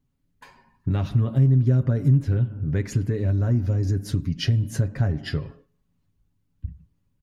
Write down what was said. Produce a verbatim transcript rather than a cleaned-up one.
Nach nur einem Jahr bei Inter wechselte er leihweise zu Vicenza Calcio.